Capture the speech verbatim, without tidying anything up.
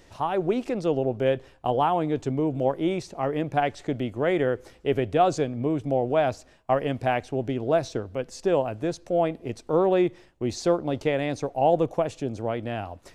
High weakens a little bit, allowing it to move more east. Our impacts could be greater. If it doesn't, moves more west, our impacts will be lesser. But still, at this point, it's early. We certainly can't answer all the questions right now.